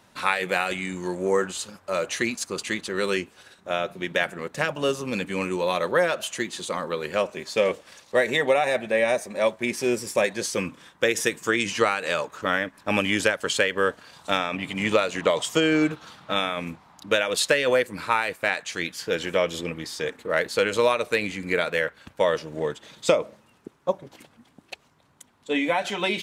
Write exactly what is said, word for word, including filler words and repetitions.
high value rewards uh, treats, because treats are really uh, can be bad for the metabolism, and if you want to do a lot of reps, treats just aren't really healthy. So right here, what I have today, I have some elk pieces. It's like just some basic freeze-dried elk, right? I'm going to use that for Saber. Um, you can utilize your dog's food, um, but I would stay away from high-fat treats because your dog is going to be sick, right? So there's a lot of things you can get out there as far as rewards. So, okay. So you got your leash.